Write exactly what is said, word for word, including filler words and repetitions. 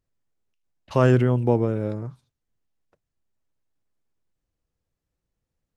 Tyrion baba ya.